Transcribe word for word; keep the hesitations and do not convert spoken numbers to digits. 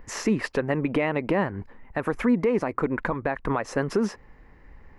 ceased and then began again, and for three days I couldn't come back to my senses.